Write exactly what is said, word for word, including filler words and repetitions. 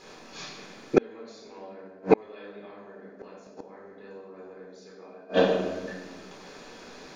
They're much smaller, more lightly armored or flexible armadillo whether survive.